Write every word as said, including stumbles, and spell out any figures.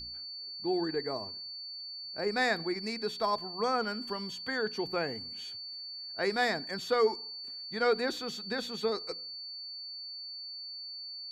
Glory to God. Amen. We need to stop running from spiritual things. Amen. And so, you know, this is this is a